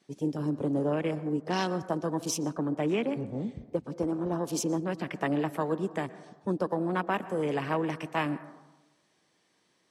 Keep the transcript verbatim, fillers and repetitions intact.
distintos emprendedores ubicados, tanto en oficinas como en talleres. Uh-huh. Después tenemos las oficinas nuestras que están en Las Favoritas, junto con una parte de las aulas que están